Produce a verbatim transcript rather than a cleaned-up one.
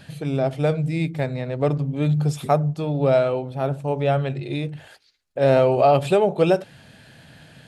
في الافلام دي كان يعني برضو بينقذ حد و- ومش عارف هو بيعمل ايه. آه، وافلامه كلها